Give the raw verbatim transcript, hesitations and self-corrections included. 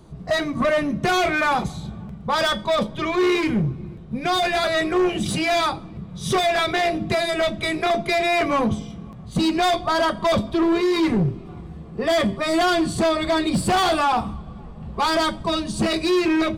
enfrentarlas para construir, no la denuncia solamente de lo que no queremos, sino para construir la esperanza organizada para conseguir lo